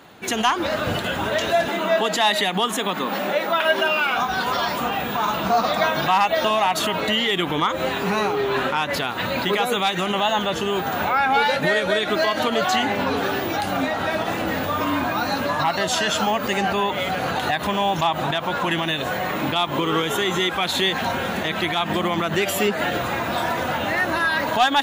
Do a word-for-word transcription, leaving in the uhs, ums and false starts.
দাম পঁচাশি আর বলছে কত বাহাত্তর আটষট্টি এরকম। আচ্ছা ঠিক আছে ভাই ধন্যবাদ। আমরা শুধু ঘুরে ঘুরে একটু তথ্য নিচ্ছি। হাটের শেষ মুহূর্তে কিন্তু এখনও ব্যাপক পরিমাণের গাব গরু রয়েছে। এই যে এই পাশে একটি গাব গরু আমরা দেখছি। কয় মাস